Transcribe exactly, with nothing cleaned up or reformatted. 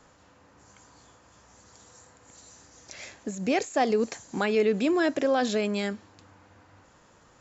сбер салют мое любимое приложение